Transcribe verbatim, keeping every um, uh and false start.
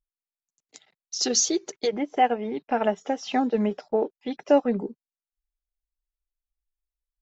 Ce site est desservi par la station de métro Victor Hugo.